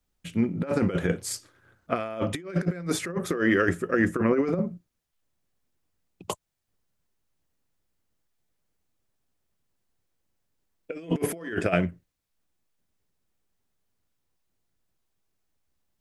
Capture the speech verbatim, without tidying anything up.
Nothing but hits. Uh, do you like the band The Strokes, or are you, are you, are you familiar with them? A little before your time.